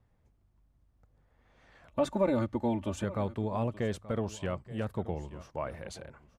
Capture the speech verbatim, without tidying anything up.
Laskuvarjohyppykoulutus jakautuu alkeis-, perus- ja jatkokoulutusvaiheeseen.